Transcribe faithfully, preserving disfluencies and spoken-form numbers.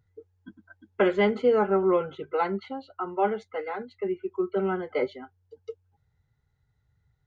Presència de reblons i planxes amb vores tallants que dificulten la neteja.